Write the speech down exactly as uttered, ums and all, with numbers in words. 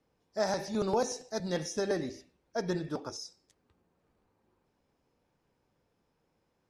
Ahat yiwen n wass ad d-nales talalit, ad d-nedduqqes.